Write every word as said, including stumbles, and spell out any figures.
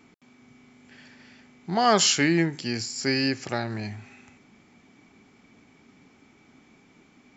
машинки с цифрами